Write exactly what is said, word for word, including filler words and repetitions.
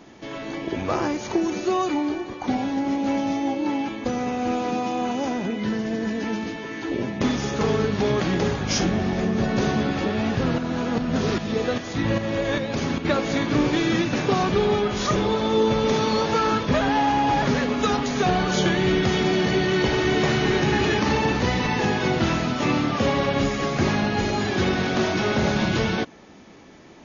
o mais kuzoru kupane u bistroj vodi čuvam jedan svijet kad si drugi vodu čuvam dok sam živ.